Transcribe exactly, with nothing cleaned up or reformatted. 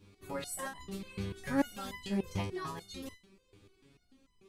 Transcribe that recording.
four seven. Current monitoring technology.